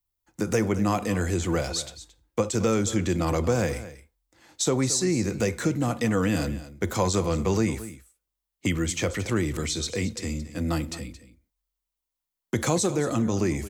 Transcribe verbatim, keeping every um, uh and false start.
that they would not enter his rest, but to those who did not obey. So we see that they could not enter in because of unbelief. Hebrews chapter three, verses eighteen and nineteen. Because of their unbelief,